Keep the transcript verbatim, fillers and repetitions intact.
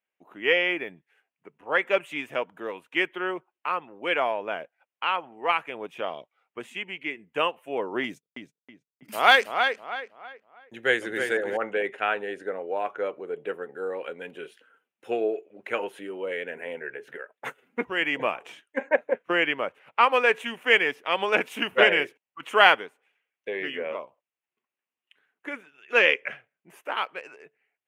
create and the breakup she's helped girls get through. I'm with all that. I'm rocking with y'all. But she be getting dumped for a reason. All right, all right, all right, all right. You basically, basically saying one day Kanye's gonna walk up with a different girl and then just pull Kelsey away and then hand her this girl. Pretty much. Pretty much. I'm gonna let you finish. I'm gonna let you finish right. with Travis. There you, Here you go. go. Cause like, stop.